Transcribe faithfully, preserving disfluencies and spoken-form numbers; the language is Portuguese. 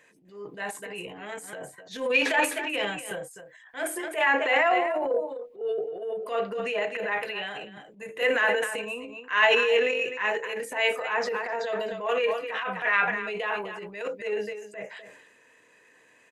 do, das crianças, juiz das crianças. Antes de ter até o, o, o código de ética da criança, de ter nada assim, aí ele, a, ele saía, a gente ficava jogando bola e ele ficava bravo no meio da rua. Meu Deus do céu.